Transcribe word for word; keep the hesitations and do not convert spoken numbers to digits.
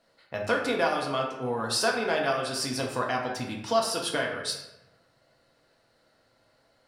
and thirteen dollars a month or seventy-nine dollars a season for Apple T V Plus subscribers.